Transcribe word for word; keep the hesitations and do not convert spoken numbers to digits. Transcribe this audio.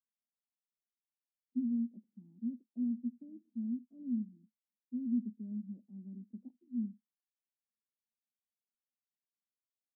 You weren't applauded, and at the same time uneasy. Maybe the girl had already forgotten him.